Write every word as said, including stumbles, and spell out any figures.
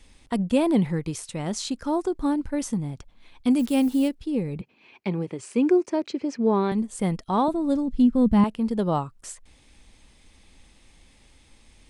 Again in her distress, she called upon Percinet, and again he appeared, and with a single touch of his wand sent all the little people back into the box.